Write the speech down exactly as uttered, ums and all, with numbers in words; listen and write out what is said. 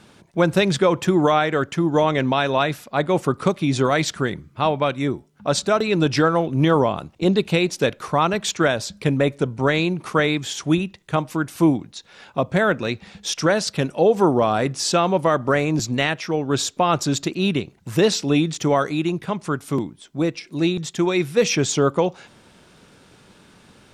When things go too right or too wrong in my life, I go for cookies or ice cream. How about you? A study in the journal Neuron indicates that chronic stress can make the brain crave sweet comfort foods. Apparently, stress can override some of our brain's natural responses to eating. This leads to our eating comfort foods, which leads to a vicious circle